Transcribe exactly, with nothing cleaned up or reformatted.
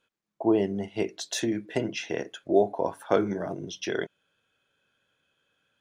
Gwynn hit two pinch-hit walk-off home runs during the game.